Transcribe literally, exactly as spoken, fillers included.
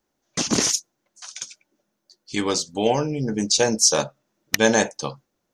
He was born in Vicenza, Veneto.